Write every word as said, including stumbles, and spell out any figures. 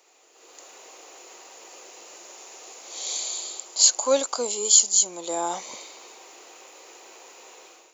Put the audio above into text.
сколько весит земля